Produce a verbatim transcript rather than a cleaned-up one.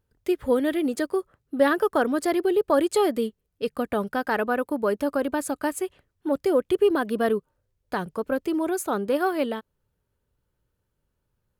ଅତି ଫୋନରେ ନିଜକୁ ବ୍ୟାଙ୍କ କର୍ମଚାରୀ ବୋଲି ପରିଚୟ ଦେଇ ଏକ ଟଙ୍କା କାରବାରକୁ ବୈଧ କରିବା ସକାଶେ ମୋତେ ଓ ଟି ପି ମାଗିବାରୁ ତାଙ୍କ ପ୍ରତି ମୋର ସନ୍ଦେହ ହେଲା।